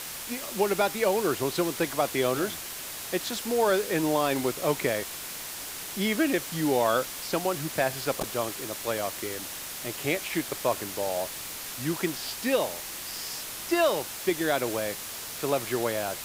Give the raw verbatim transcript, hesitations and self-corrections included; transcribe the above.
What about the owners? Will someone think about the owners? It's just more in line with, okay, even if you are someone who passes up a dunk in a playoff game and can't shoot the fucking ball, you can still, still figure out a way to leverage your way out.